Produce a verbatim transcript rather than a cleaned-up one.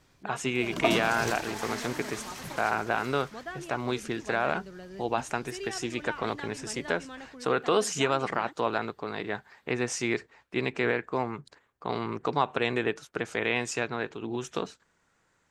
Así que que ya la, la información que te está dando está muy filtrada o bastante específica con lo que necesitas, sobre todo si llevas rato hablando con ella. Es decir, tiene que ver con, con cómo aprende de tus preferencias, ¿no? De tus gustos